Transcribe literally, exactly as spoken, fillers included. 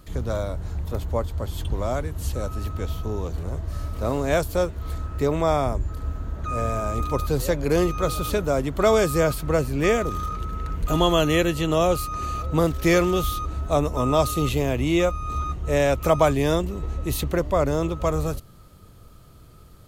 Da transporte particular, etcétera, de pessoas, né? Então essa tem uma é, importância grande para a sociedade. E para o Exército Brasileiro é uma maneira de nós mantermos a, a nossa engenharia é, trabalhando e se preparando para as atividades.